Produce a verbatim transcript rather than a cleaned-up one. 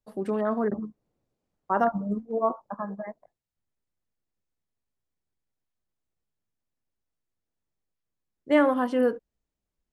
湖中央，或者是滑到宁波，然后你再那样的话，就是